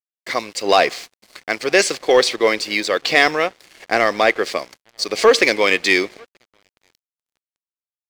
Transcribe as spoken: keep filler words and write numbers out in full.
come to life. And for this, of course, we're going to use our camera and our microphone. So the first thing I'm going to do